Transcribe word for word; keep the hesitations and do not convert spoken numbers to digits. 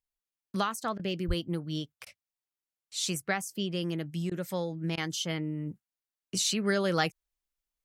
lost all the baby weight in a week. She's breastfeeding in a beautiful mansion. She really likes